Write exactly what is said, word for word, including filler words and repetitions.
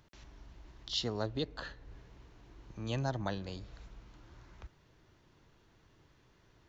человек ненормальный